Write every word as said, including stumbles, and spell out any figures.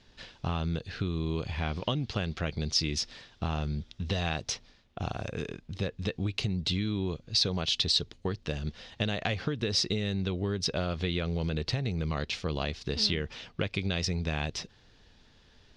um, who have unplanned pregnancies, um, that uh, that that we can do so much to support them. And I, I heard this in the words of a young woman attending the March for Life this mm. year, recognizing that